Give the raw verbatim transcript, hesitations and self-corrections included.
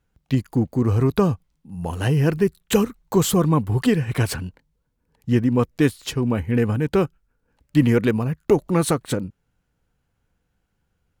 ती कुकुरहरू त मलाई हेर्दै चर्को स्वरमा भुकिरहेका छन्। यदि म त्यस छेउमा हिँडेँ भने त तिनीहरूले मलाई टोक्न सक्छन्।